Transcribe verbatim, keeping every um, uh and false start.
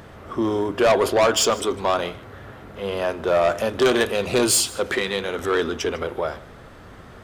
who dealt with large sums of money and, uh, and did it, in his opinion, in a very legitimate way.